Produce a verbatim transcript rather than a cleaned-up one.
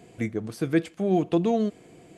briga. Você vê, tipo, todo um